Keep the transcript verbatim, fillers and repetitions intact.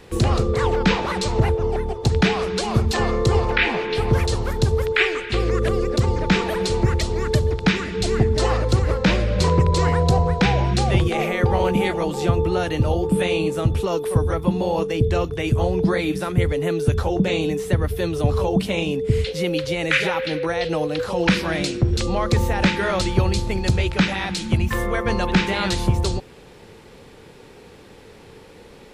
Young blood and old veins, unplugged forevermore. They dug their own graves. I'm hearing hymns of Cobain and seraphims on cocaine. Jimmy, Janis Joplin, Brad Nolan, Coltrane. Marcus had a girl, the only thing to make him happy, and he's swearing up and down that she's the one.